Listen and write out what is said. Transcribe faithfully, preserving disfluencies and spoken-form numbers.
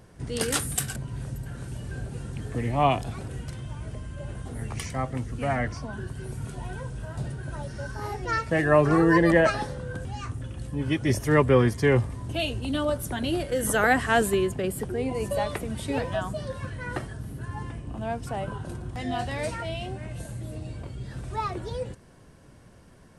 These. Pretty hot. They're just shopping for yeah, bags. Cool. Okay, girls, what are we gonna get? You get these Thrillbillies too. Okay, you know what's funny is Zara has these basically the exact same shoe right now on their website. Another thing.